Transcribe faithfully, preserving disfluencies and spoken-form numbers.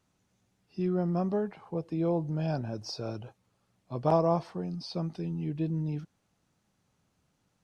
He remembered what the old man had said about offering something you didn't even